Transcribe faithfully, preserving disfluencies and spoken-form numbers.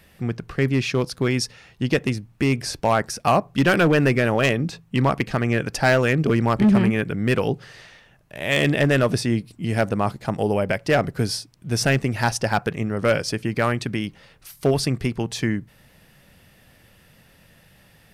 And with the previous short squeeze, you get these big spikes up. You don't know when they're going to end. You might be coming in at the tail end, or you might be mm-hmm. coming in at the middle. And and then obviously you have the market come all the way back down, because the same thing has to happen in reverse. If you're going to be forcing people to